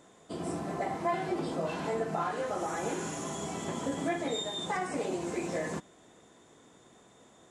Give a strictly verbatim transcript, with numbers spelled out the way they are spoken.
With the head of an eagle and the body of a lion, the griffin is a fascinating creature.